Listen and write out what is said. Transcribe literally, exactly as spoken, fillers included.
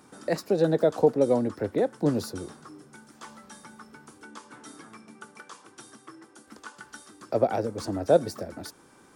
AstraZeneca खोप लगाउने प्रक्रिया पुनः सुरु। अब आजको समाचार विस्तारमा।